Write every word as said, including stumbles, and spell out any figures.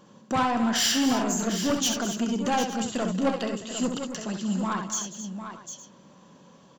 Тупая машина разработчикам передай, пусть работают, ёб твою мать.